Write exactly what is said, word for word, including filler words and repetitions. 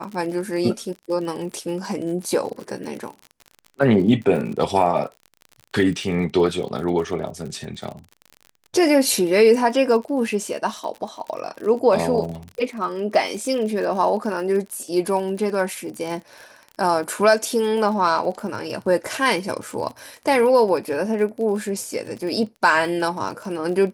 反正就是一听歌能听很久的那种。那你一本的话可以听多久呢？如果说两三千章，这就取决于他这个故事写的好不好了。如果是我非常感兴趣的话，我可能就集中这段时间，呃，除了听的话，我可能也会看小说。但如果我觉得他这故事写的就一般的话，可能就